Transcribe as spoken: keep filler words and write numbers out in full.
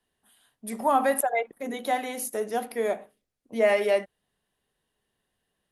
Du coup, en fait, ça va être très décalé, c'est-à-dire que il y a, il y a